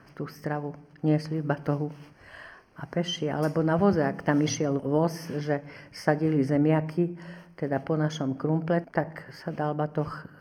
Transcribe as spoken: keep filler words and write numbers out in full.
tú stravu niesli v batohu a peši, alebo na voze, ak tam išiel voz, že sadili zemiaky, teda po našom krumple, tak sa dal batoh